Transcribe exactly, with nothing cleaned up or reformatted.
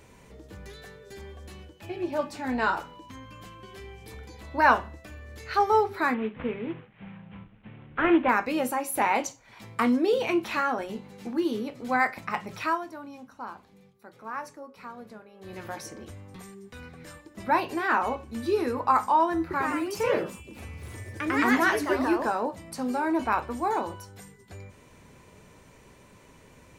Maybe he'll turn up. Well, hello Primary Twos. I'm Gabby, as I said, and me and Callie, we work at the Caledonian Club for Glasgow Caledonian University. Right now, you are all in Primary Two, and, and that's where you go to learn about the world.